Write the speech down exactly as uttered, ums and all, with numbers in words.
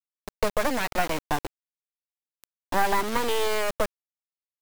కూడా మాట్లాడేవారు. వాళ్ళ అమ్మని